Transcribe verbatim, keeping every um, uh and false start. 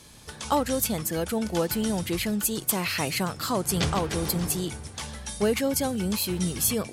澳洲谴责中国军用直升机在海上靠近澳洲军机。维州将允许女性